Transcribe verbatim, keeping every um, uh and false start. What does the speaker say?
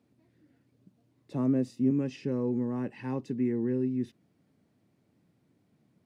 Thomas, you must show Marat how to be a really useful